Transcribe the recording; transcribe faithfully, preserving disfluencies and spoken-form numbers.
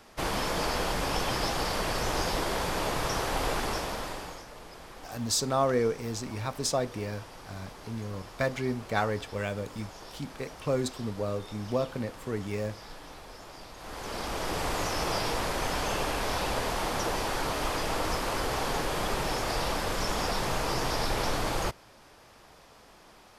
And the scenario is that you have this idea uh, in your bedroom, garage, wherever. You keep it closed from the world. You work on it for a year.